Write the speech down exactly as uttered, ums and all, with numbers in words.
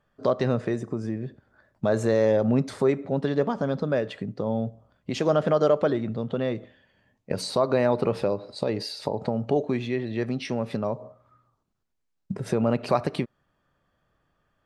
Tottenham fez, inclusive. Mas é muito foi por conta de departamento médico. Então. E chegou na final da Europa League, então não tô nem aí. É só ganhar o troféu. Só isso. Faltam poucos dias, dia vinte e um a final. Da semana que quarta que